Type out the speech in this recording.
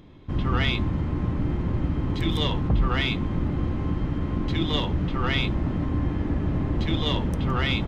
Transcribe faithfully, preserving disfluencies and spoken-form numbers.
Terrain. Too low. Terrain. Too low. Terrain. Too low. Terrain.